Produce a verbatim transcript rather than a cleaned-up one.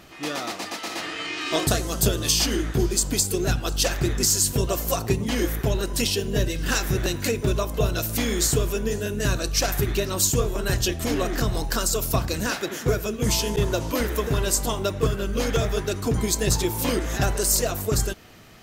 Yeah. I'll take my turn and shoot, pull this pistol out my jacket. This is for the fucking youth. Politician, let him have it and keep it. I've blown a fuse, swerving in and out of traffic, and I'm swerving at your crew like, come on, can't so fucking happen. Revolution in the booth, and when it's time to burn and loot over the cuckoo's nest you flew out the southwestern.